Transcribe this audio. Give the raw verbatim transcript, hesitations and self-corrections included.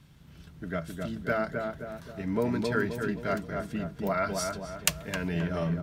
We've got feedback, a momentary feedback, a feed blast, and a um,